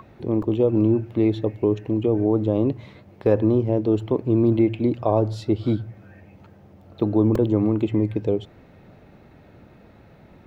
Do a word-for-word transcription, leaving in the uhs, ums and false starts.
तो उनको जो अब न्यू प्लेस ऑफ पोस्टिंग जो वो ज्वाइन करनी है दोस्तों इमीडिएटली आज से ही। तो government of Jammu and Kashmir की तरफ से